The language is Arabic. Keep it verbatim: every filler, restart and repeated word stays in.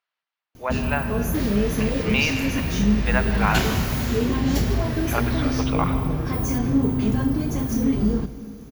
ولا مين بنفس العدد؟ مش عارف السؤال ده بصراحة.